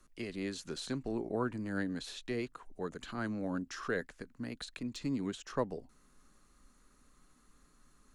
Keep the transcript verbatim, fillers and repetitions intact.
It is the simple, ordinary mistake or the time-worn trick that makes continuous trouble.